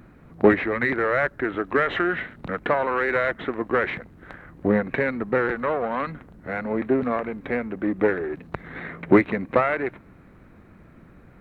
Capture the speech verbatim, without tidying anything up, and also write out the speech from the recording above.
We shall neither act as aggressors nor tolerate acts of aggression. We intend to bury no one, and we do not intend to be buried. We can fight if